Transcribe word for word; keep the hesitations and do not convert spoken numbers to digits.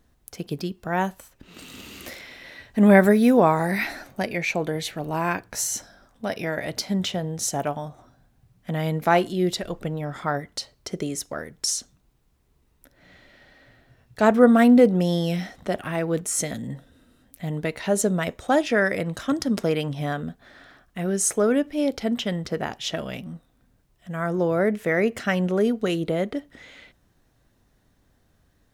Take a deep breath. And wherever you are, let your shoulders relax. Let your attention settle. And I invite you to open your heart to these words. God reminded me that I would sin, and because of my pleasure in contemplating him, I was slow to pay attention to that showing. And our Lord very kindly waited